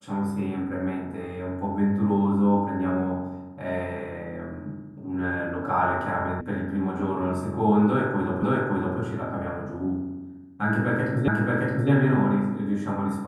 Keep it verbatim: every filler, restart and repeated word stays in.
Facciamo sempre, mete un po' avventuroso, prendiamo ehm, un locale chiaramente per il primo giorno o il secondo e poi dopo, e poi dopo ci la caviamo giù. Anche perché così, anche perché così almeno ri- riusciamo a risparmiare.